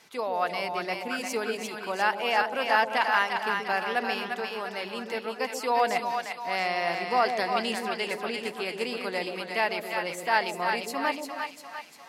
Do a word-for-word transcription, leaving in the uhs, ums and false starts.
della crisi olivicola è approdata anche in Parlamento con l'interrogazione eh, rivolta al Ministro delle Politiche Agricole, Alimentari e Forestali Maurizio Marino